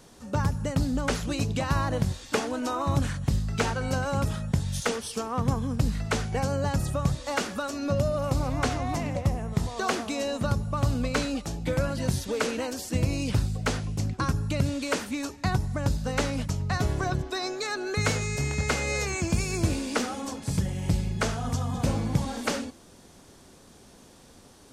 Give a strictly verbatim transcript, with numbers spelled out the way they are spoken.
Body knows we got it going on. Got a love so strong that lasts forevermore. Don't give up on me, girl, just wait and see. I can give you everything, everything you need. Don't say no.